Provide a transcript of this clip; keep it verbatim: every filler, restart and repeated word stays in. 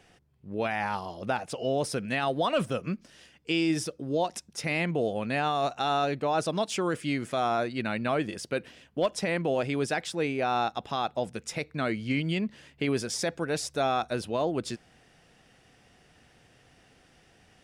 Wow, that's awesome. Now, one of them is Wat Tambor. Now, uh, guys, I'm not sure if you've, uh, you know, know this, but Wat Tambor, he was actually uh, a part of the Techno Union. He was a separatist uh, as well, which is